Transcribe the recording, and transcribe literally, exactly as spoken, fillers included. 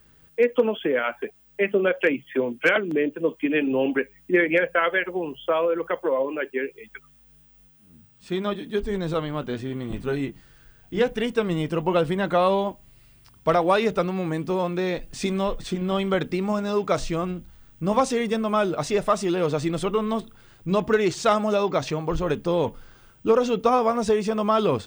Esto no se hace. Esto es una traición. Realmente no tiene nombre y deberían estar avergonzados de lo que aprobaron ayer ellos. Sí, no, yo, yo estoy en esa misma tesis, ministro. Y, y es triste, ministro, porque al fin y al cabo Paraguay está en un momento donde si no, si no invertimos en educación, nos va a seguir yendo mal. Así de fácil, ¿eh? O sea, si nosotros no, no priorizamos la educación por sobre todo, los resultados van a seguir siendo malos.